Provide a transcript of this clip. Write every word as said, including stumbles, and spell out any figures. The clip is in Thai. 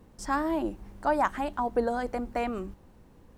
ใช่ก็อยากให้เอาไปเลยเต็มๆ